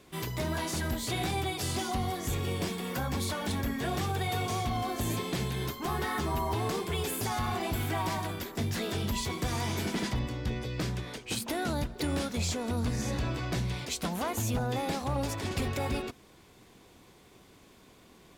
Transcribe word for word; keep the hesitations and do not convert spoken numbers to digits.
T'aimerais changer les choses, comme on change l'eau des roses. Mon amour, oublie ça, les fleurs, ne triche pas. Juste un retour des choses, je t'envoie sur les roses que t'as des...